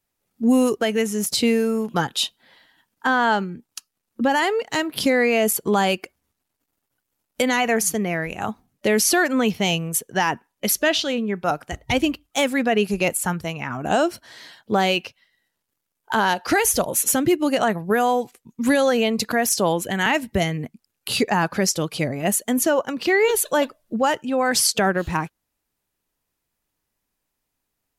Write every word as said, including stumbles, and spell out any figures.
woo, like this is too much. Um, but I'm I'm curious, like in either scenario, there's certainly things that, especially in your book, that I think everybody could get something out of, like uh, crystals. Some people get like real, really into crystals, and I've been cu- uh, crystal curious. And so I'm curious, like what your starter pack.